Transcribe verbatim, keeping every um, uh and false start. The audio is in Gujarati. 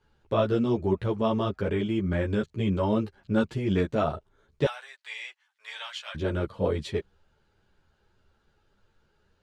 ઉત્પાદનો ગોઠવવામાં કરેલી મહેનતની નોંધ નથી લેતા ત્યારે તે નિરાશાજનક હોય છે.